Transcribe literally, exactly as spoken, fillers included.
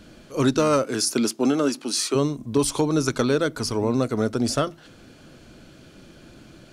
Ahorita este, les ponen a disposición dos jóvenes de Calera que se robaron una camioneta Nissan.